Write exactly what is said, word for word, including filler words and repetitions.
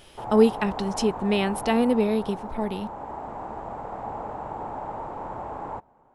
A week after the tooth, the man, Sty and the Berry, gave a party.